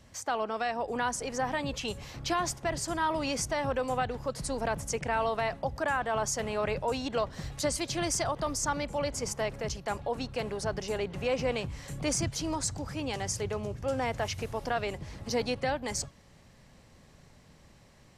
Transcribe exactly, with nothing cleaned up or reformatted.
Stalo nového u nás i v zahraničí. Část personálu jistého domova důchodců v Hradci Králové okrádala seniory o jídlo. Přesvědčili se o tom sami policisté, kteří tam o víkendu zadrželi dvě ženy. Ty si přímo z kuchyně nesly domů plné tašky potravin. Ředitel dnes